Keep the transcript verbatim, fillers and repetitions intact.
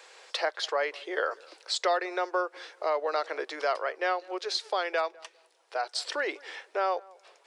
text right here. Starting number, uh, we're not going to do that right now. We'll just find out that's three. Now,